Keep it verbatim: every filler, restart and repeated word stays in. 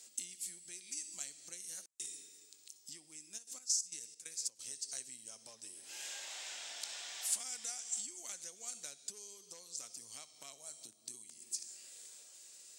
If you believe my prayer, you will never see a trace of H I V in your body. Father, you are the one that told us that you have power to do it.